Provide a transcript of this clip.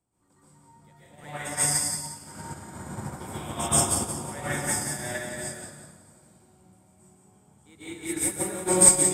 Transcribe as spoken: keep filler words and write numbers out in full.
It is one of those